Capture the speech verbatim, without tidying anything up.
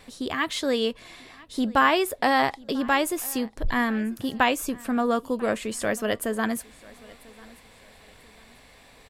He actually he buys a he buys a soup um he buys soup from a local grocery store is what it says on his